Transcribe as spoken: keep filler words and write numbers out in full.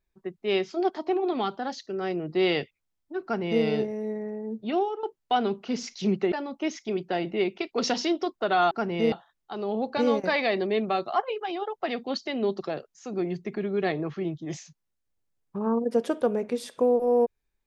ってて、そんな建物も新しくないので、なんかへね、え、ヨーロッパの景色みたい、あの景色みたいで、結構写真撮ったら、なんかね、あの、他の海ええ、外のメンバーが、あれ、今ヨーロッパ旅行してんのとか、すぐ言ってくるぐらいの雰囲気です。ああ、じゃあちょっとメキシコ